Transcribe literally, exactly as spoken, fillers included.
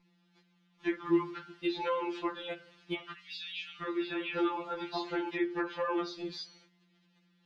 The group is known for the improvisation, improvisational and expressive performances.